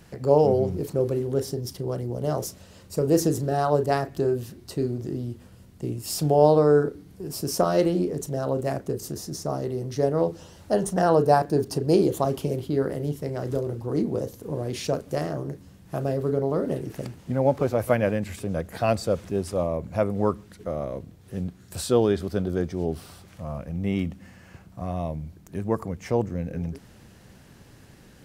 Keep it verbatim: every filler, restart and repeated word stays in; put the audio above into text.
a goal mm-hmm. if nobody listens to anyone else. So this is maladaptive to the, the smaller society, it's maladaptive to society in general, and it's maladaptive to me. If I can't hear anything I don't agree with or I shut down, how am I ever going to learn anything? You know, one place I find that interesting, that concept, is uh, having worked uh, in facilities with individuals uh, in need, um, is working with children. And